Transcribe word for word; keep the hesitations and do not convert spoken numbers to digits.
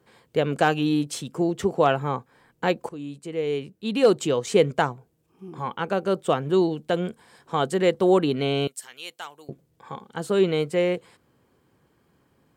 踮家己市区出发吼，爱开即个一六九线道，吼、嗯，啊，甲个转入登吼即个多林的产业道路，吼啊，所以呢，这